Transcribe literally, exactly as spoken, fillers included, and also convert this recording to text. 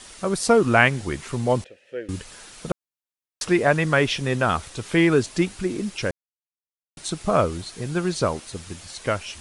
I was so languid from want of food that I had animation enough to feel as deeply interested as I could suppose in the results of the discussion.